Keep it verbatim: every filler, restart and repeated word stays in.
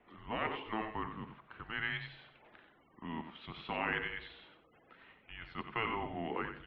large number of committees, of societies. He is a fellow who I